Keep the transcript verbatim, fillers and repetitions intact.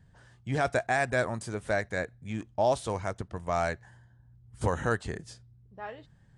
you have to add that onto the fact that you also have to provide for her kids. That is